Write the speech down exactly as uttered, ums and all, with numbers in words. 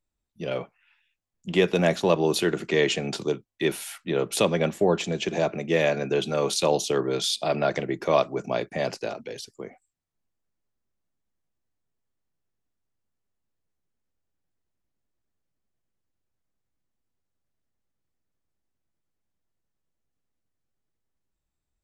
you know, get the next level of certification so that if, you know, something unfortunate should happen again and there's no cell service, I'm not going to be caught with my pants down, basically.